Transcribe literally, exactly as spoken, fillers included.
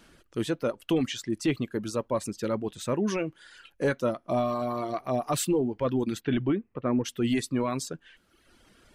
То есть это в том числе техника безопасности работы с оружием, это а, а, основы подводной стрельбы, потому что есть нюансы.